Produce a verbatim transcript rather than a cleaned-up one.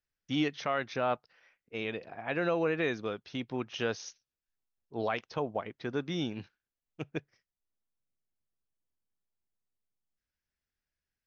see it charge up, and I don't know what it is, but people just like to wipe to the bean.